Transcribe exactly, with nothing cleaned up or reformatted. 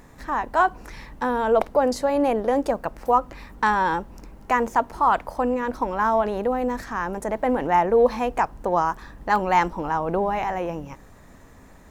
ค่ะก็รบกวนช่วยเน้นเรื่องเกี่ยวกับพวกการซัพพอร์ตคนงานของเราอันนี้ด้วยนะคะมันจะได้เป็นเหมือน value ให้กับตัวโรงแรมของเราด้วยอะไรอย่างเงี้ย